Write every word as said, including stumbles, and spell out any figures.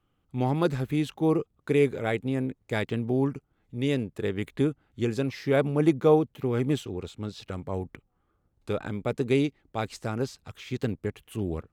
محمد حفیظ کوٚر Craig رائٹنن catch and bold, نِیَن ترٛےٚ وکٹہٕ ییٚلہِ زن شعیب ملک گوٚو ترٛوہٲیمِس اورس منٛز سٹمپ آوٹ تہٕ اَمہِ پتہٕ گٔیہِ پاکستانس اکشیٖتن پیٹھ ژور۔